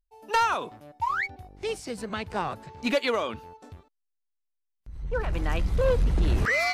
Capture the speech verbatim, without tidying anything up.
No! This isn't my card. You get your own. You have a nice place here.